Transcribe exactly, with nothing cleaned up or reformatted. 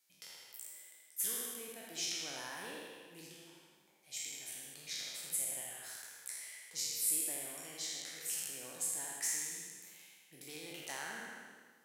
Zurückgeblieben bist du allein, weil du hast bei einer Freundin geschlafen in dieser Nacht. Das ist jetzt sieben Jahre, das war kürzlich der Jahrestag. Mit welchen Gedanken